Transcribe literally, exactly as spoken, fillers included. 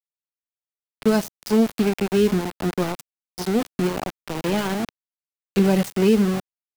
Du hast so viel gegeben und du hast so viel auch gelernt über das Leben